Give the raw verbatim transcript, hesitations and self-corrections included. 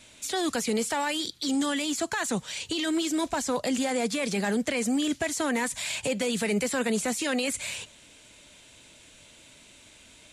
El ministro de Educación estaba ahí y no le hizo caso. Y lo mismo pasó el día de ayer. Llegaron tres mil personas eh, de diferentes organizaciones